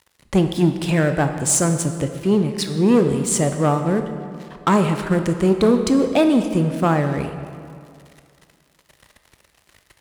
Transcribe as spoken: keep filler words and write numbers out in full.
"Think you'd care about the Sons of the Phoenix, really?" said Robert. "I have heard that they don't do anything fiery."